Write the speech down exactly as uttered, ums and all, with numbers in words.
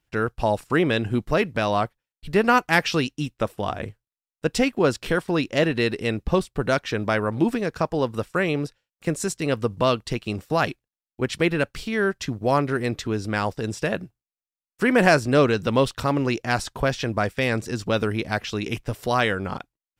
actor, Paul Freeman, who played Belloq, he did not actually eat the fly. The take was carefully edited in post-production by removing a couple of the frames consisting of the bug taking flight, which made it appear to wander into his mouth instead. Freeman has noted the most commonly asked question by fans is whether he actually ate the fly or not.